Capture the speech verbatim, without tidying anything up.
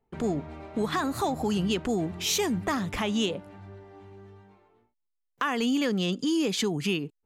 部武汉后湖营业部盛大开业。二零一六年一月十五日，